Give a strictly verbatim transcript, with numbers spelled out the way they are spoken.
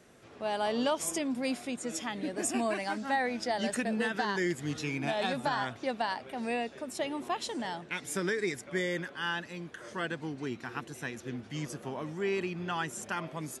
Well, I lost him briefly to Tanya this morning. I'm very jealous. You could but never back. lose me, Gina. No, ever. You're back. You're back, and we're concentrating on fashion now. Absolutely, it's been an incredible week. I have to say, it's been beautiful. A really nice stamp on